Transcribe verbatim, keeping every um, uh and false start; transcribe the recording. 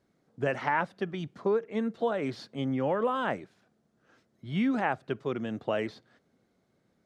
that have to be put in place in your life. You have to put them in place